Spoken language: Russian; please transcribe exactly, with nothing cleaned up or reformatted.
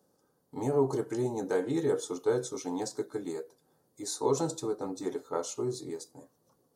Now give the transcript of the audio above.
Меры укрепления доверия обсуждаются уже несколько лет, и сложности в этом деле хорошо известны.